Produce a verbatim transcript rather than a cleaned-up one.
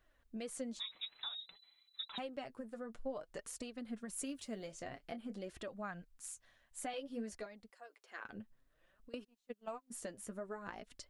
Messenger came back with the report that Stephen had received her letter and had left at once, saying he was going to Coketown, where he should long since have arrived.